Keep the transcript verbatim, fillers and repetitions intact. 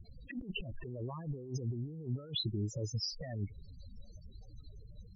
to be kept in the libraries of the universities as a standard.